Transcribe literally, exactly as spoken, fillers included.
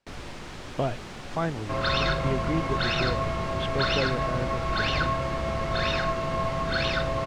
But, finally, he agreed with the girl, spoke rather arrogantly.